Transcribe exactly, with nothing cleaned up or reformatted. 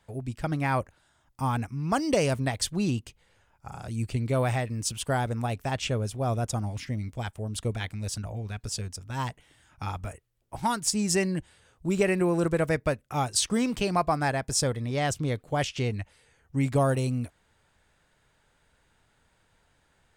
will be coming out on Monday of next week. Uh, you can go ahead and subscribe and like that show as well. That's on all streaming platforms. Go back and listen to old episodes of that. Uh, but Haunt season, we get into a little bit of it, but uh, Scream came up on that episode, and he asked me a question regarding